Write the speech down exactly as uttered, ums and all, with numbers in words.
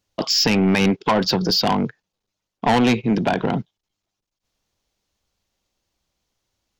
sing main parts of the song, only in the background.